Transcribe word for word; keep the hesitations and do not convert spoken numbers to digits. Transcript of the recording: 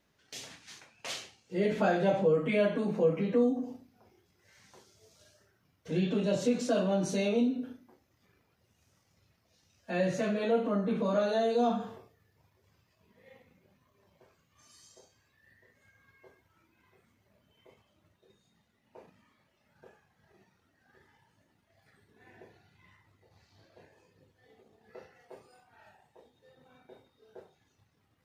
eight five जा forty और to forty two, three to जा सिक्स और वन सेवन, एलसीएम ले लो ट्वेंटी फोर आ जाएगा,